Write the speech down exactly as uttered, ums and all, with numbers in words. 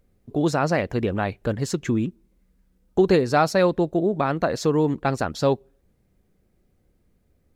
cũ giá rẻ thời điểm này cần hết sức chú ý. Cụ thể, giá xe ô tô cũ bán tại showroom đang giảm sâu.